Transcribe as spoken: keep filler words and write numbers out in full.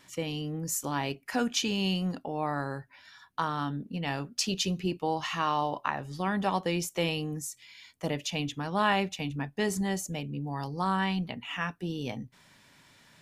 things like coaching or, um, you know, teaching people how I've learned all these things that have changed my life, changed my business, made me more aligned and happy. And